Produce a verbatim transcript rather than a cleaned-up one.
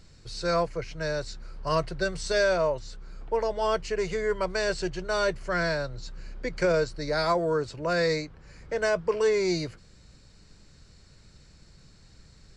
selfishness onto themselves. Well, I want you to hear my message tonight, friends, because the hour is late, and I believe